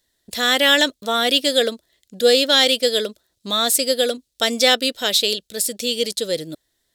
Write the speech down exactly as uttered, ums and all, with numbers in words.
ധാരാളം വാരികകളും ദ്വൈവാരികകളും മാസികകളും പഞ്ചാബി ഭാഷയിൽ പ്രസിദ്ധീകരിച്ചുവരുന്നു.